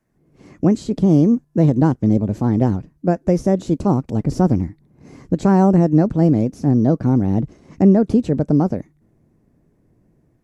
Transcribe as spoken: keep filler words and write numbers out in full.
Whence she came, they had not been able to find out, but they said she talked like a Southerner. The child had no playmates and no comrade, and no teacher but the mother.